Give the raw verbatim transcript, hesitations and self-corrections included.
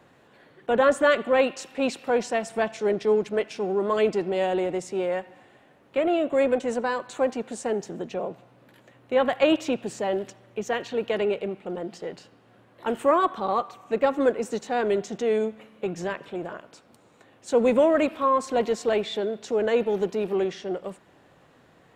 But as that great peace process veteran George Mitchell reminded me earlier this year, getting agreement is about twenty percent of the job. The other eighty percent is actually getting it implemented. And for our part, the government is determined to do exactly that. So we've already passed legislation to enable the devolution of